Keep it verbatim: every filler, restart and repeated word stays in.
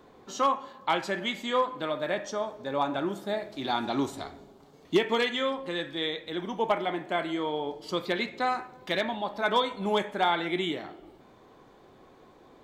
al servicio de los derechos de los andaluces y las andaluzas. Y es por ello que desde el Grupo Parlamentario Socialista queremos mostrar hoy nuestra alegría